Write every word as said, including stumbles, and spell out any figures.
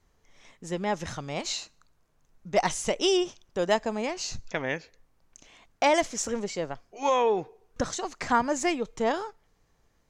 זה מאה וחמש. בעשאי, אתה יודע כמה יש? כמה יש? אלף עשרים ושבע. וואו! תחשוב כמה זה יותר